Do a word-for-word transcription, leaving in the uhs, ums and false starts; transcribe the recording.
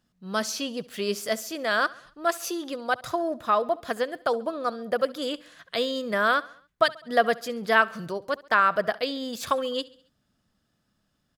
ꯃꯁꯤꯒꯤ ꯐ꯭ꯔꯤꯖ ꯑꯁꯤꯅ ꯃꯁꯤꯒꯤ ꯃꯊꯧ ꯐꯥꯎꯕ ꯐꯖꯅ ꯇꯧꯕ ꯉꯝꯗꯕꯒꯤ ꯑꯩꯅ ꯄꯠꯂꯕ ꯆꯤꯟꯖꯥꯛ ꯍꯨꯟꯗꯣꯛꯄ ꯇꯥꯕꯗ ꯑꯩ ꯁꯥꯎꯅꯤꯡꯢ꯫